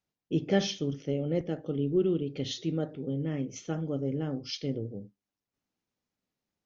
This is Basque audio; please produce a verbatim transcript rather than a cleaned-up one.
Ikasturte honetako libururik estimatuena izango dela uste dugu.